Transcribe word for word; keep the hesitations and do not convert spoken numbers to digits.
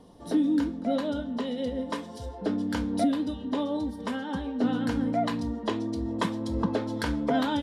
to connect to the Most High mind.